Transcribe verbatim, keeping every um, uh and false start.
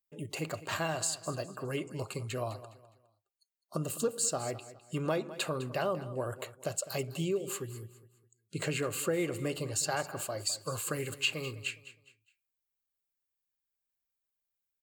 you take a pass on that great-looking job. On the flip side, you might turn down work that's ideal for you because you're afraid of making a sacrifice or afraid of change.